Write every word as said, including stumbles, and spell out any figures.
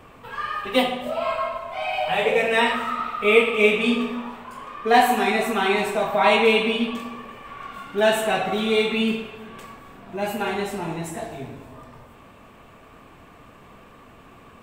ठीक है, ऐड करना है eight A B plus minus minus का फाइव ए बी प्लस का three A B plus minus minus का ए बी।